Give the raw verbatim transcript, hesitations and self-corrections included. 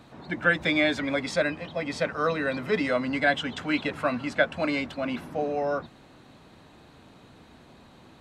The great thing is, I mean, like you said, like you said earlier in the video, I mean, you can actually tweak it from, he's got twenty-eight, twenty-four.